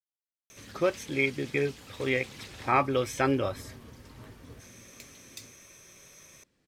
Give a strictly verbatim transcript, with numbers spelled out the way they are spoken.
Kurzlebige Projekt Pablo Sandoz.